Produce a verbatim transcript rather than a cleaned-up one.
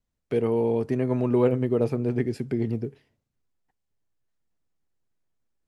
pero tiene como un lugar en mi corazón desde que soy pequeñito.